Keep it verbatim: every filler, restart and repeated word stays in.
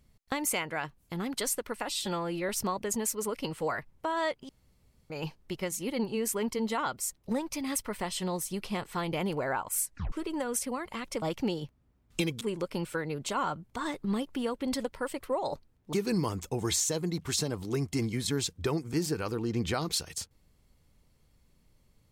I'm Sandra, and I'm just the professional your small business was looking for. But me, because you didn't use LinkedIn Jobs. LinkedIn has professionals you can't find anywhere else, including those who aren't active like me. In a, looking for a new job, but might be open to the perfect role. Given month, over seventy percent of LinkedIn users don't visit other leading job sites.